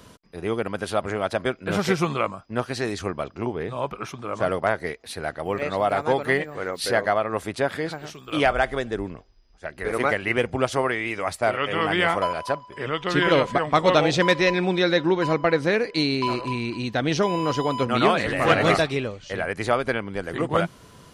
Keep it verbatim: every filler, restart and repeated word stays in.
Te digo que no metes en la próxima Champions. No Eso sí es, que, es un drama. No es que se disuelva el club, ¿eh? No, pero es un drama. O sea, lo que pasa es que se le acabó el pero renovar a Coque, pero, pero, se acabaron los fichajes y habrá que vender uno. O sea, quiere decir más... que el Liverpool ha sobrevivido a estar un año día, fuera de la Champions. El otro sí, día pero Paco juego... también se mete en el Mundial de Clubes, al parecer, y, claro. y, y también son no sé cuántos no, millones. No, el, el, cincuenta kilos. El Atleti se va a meter en el Mundial de Clubes.